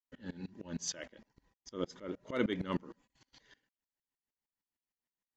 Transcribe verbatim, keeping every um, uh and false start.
in one second. So that's quite a, quite a big number.